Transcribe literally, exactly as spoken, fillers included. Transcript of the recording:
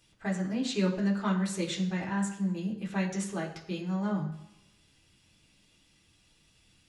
Presently, she opened the conversation by asking me if I disliked being alone.